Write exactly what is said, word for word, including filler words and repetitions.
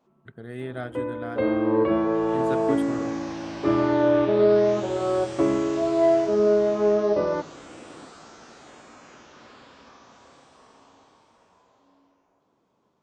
करे ये राजू दलाल, इन सबको छोड़ो।